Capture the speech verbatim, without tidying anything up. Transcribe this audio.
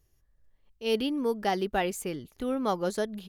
এদিন মোক গালি পাৰিছিল তোৰ মগজত ঘিউ